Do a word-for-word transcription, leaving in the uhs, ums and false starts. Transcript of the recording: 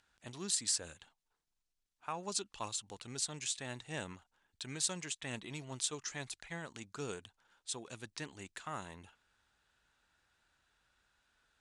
And Lucy said, "How was it possible to misunderstand him, to misunderstand anyone so transparently good, so evidently kind?"